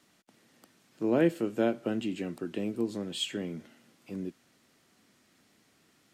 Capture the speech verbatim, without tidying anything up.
The life of that bungee jumper dangles on a string in the